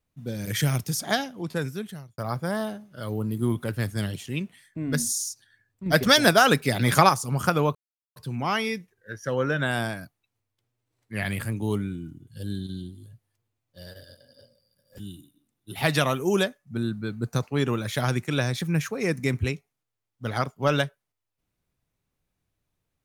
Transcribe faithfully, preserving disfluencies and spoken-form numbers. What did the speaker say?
بشهر تسعة وتنزل شهر ثلاثة أو إني يقولك ألفين واثنين وعشرين. مم. بس ممكن أتمنى ذلك يعني خلاص هم خذوا وقتهم وايد سووا لنا يعني خلينا نقول الحجرة الأولى بالتطوير والأشياء هذه كلها. شفنا شوية جيم بلاي بالعرض ولا